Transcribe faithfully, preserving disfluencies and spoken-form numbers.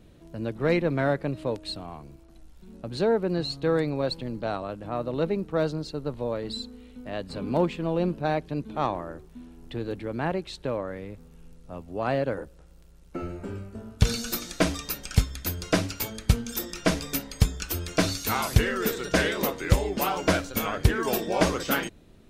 than the great American folk song. Observe in this stirring Western ballad how the living presence of the voice adds emotional impact and power to the dramatic story of Wyatt Earp. Now here is the tale of the old Wild West, and our hero wore a shiny